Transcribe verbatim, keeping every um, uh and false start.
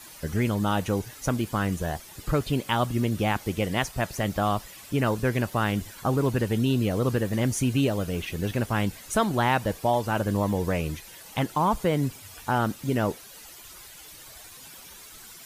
adrenal nodule. Somebody finds a protein albumin gap, they get an S P E P sent off. You know, they're going to find a little bit of anemia, a little bit of an M C V elevation. There's going to find some lab that falls out of the normal range. And often, um, you know,